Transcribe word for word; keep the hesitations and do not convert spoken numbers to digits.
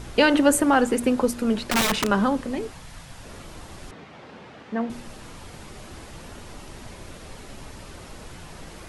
E onde você mora, vocês têm costume de tomar chimarrão também? Não?